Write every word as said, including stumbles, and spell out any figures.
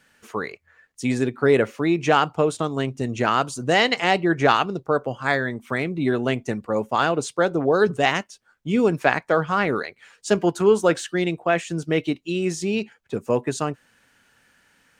free. It's easy to create a free job post on LinkedIn Jobs, then add your job in the purple hiring frame to your LinkedIn profile to spread the word that you, in fact, are hiring. Simple tools like screening questions make it easy to focus on